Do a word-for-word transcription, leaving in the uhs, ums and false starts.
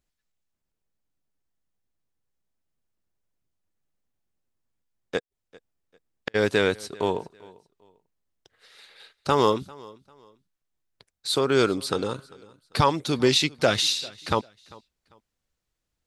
E- Evet, evet, o. Tamam. Soruyorum sana. Come to Beşiktaş. Come,